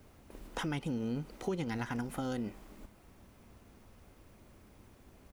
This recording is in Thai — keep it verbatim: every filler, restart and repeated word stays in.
ทำไมถึงพูดอย่างนั้นล่ะคะน้องเฟิร์น